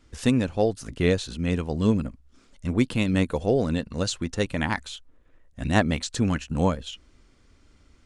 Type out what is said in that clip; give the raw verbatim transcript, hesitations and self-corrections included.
The thing that holds the gas is made of aluminum, and we can't make a hole in it unless we take an axe, and that makes too much noise.